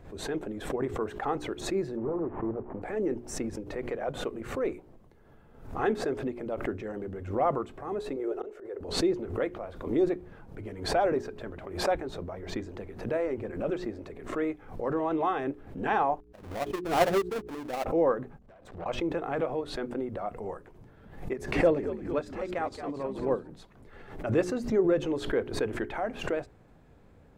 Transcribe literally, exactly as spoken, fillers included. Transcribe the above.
Symphony's forty-first concert season will receive a companion season ticket absolutely free. I'm symphony conductor Jeremy Briggs Roberts, promising you an unforgettable season of great classical music beginning Saturday, September twenty-second. So buy your season ticket today and get another season ticket free. Order online now at Washington Idaho Symphony dot org. That's Washington Idaho Symphony dot org. It's killing me. Let's take out some of those words. Now, this is the original script. It said, if you're tired of stress,